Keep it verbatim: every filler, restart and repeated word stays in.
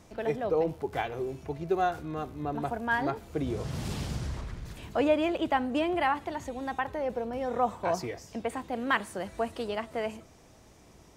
Nicolás López. Un, claro, un poquito más, más, más, ¿Más, formal? más frío. Oye, Ariel, y también grabaste la segunda parte de Promedio Rojo. Así es. Empezaste en marzo, después que llegaste de...